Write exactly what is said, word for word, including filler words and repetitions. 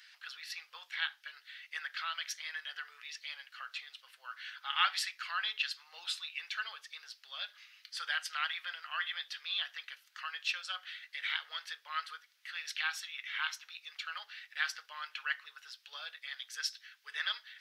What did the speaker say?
because we've seen both happen in the comics and in other movies and in cartoons before. Uh, obviously, Carnage is mostly internal; it's in his blood, so that's not even an argument to me. I think if Carnage shows up, it ha once it bonds with Cletus Kasady, it has to be internal. It has to bond directly with his blood and exist within him,